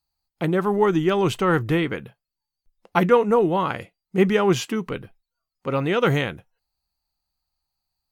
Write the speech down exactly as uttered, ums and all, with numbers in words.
I never wore the yellow Star of David. I don't know why. Maybe I was stupid. But on the other hand,